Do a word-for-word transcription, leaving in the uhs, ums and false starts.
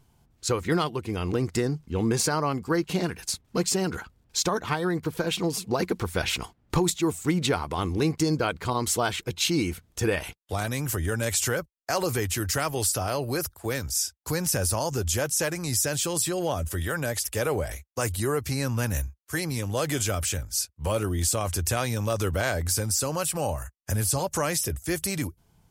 So if you're not looking on LinkedIn, you'll miss out on great candidates like Sandra. Start hiring professionals like a professional. Post your free job on linkedin dot com slash achieve today. Planning for your next trip? Elevate your travel style with Quince. Quince has all the jet-setting essentials you'll want for your next getaway, like European linen, premium luggage options, buttery soft Italian leather bags, and so much more. And it's all priced at fifty to